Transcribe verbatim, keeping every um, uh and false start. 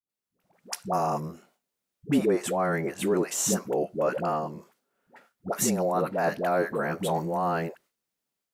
um, P-based wiring is really simple, but um, I've seen a lot of bad diagrams online